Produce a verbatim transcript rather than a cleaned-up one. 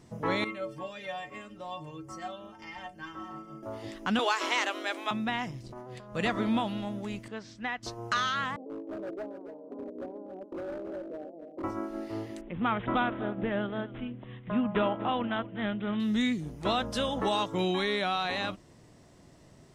Waiting for you in the hotel at night. I know I had him at my match, but every moment we could snatch. I. It's my responsibility. You don't owe nothing to me but to walk away. I am.